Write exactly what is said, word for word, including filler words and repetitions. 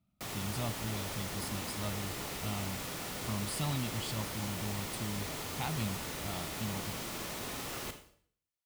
things up, really take this next level, um, from selling it yourself door to door to having, uh, you know,